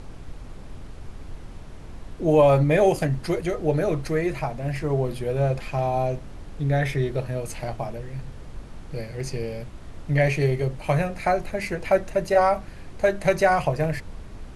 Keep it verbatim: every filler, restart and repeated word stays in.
我没有很追，就我没有追他，但是我觉得他应该是一个很有才华的人。对，而且应该是一个，好像他他是他他家他他家好像是。